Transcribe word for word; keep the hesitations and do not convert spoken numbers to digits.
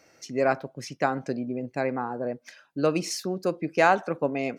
desiderato così tanto di diventare madre. L'ho vissuto più che altro come